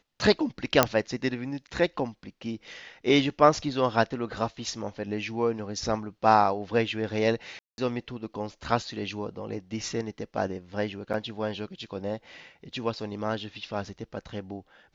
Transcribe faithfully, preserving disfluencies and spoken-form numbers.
très compliqué en fait. C'était devenu très compliqué. Et je pense qu'ils ont raté le graphisme en fait. Les joueurs ne ressemblent pas aux vrais joueurs réels. Ils ont mis trop de contraste sur les joueurs. Donc les dessins n'étaient pas des vrais joueurs. Quand tu vois un joueur que tu connais et tu vois son image de FIFA, c'était pas très beau.